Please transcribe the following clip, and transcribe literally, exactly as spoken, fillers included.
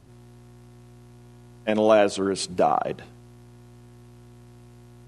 and Lazarus died.